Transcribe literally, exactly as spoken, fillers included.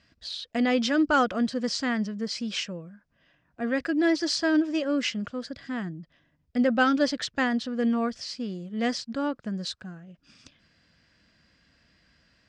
and I jump out onto the sands of the seashore. I recognize the sound of the ocean close at hand, and the boundless expanse of the North Sea, less dark than the sky.